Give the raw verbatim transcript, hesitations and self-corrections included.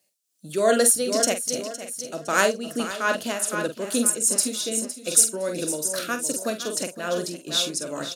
You're listening You're to Tech Tech, a bi-weekly podcast from the Brookings Institution exploring the most consequential technology issues of our time.